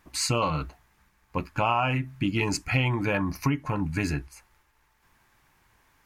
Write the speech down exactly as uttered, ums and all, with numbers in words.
absurd, but Guy begins paying them frequent visits.